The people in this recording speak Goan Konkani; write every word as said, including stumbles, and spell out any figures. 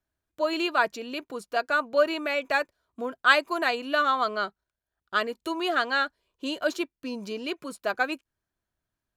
पयलीं वाचिल्लीं पुस्तकां बरीं मेळटात म्हूण आयकून आयिल्लों हांव हांगां, आनी तुमी हांगां हीं अशीं पिंजिल्लीं पुस्तकां विक